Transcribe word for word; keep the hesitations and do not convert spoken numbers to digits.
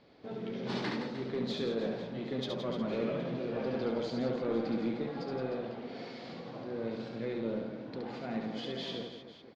Je kunt ze, je kunt ze alvast maar hebben. Er was een heel productief weekend. De hele top vijf of zes